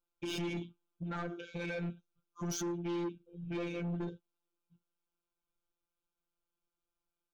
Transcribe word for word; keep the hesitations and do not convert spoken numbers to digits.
not to be blamed.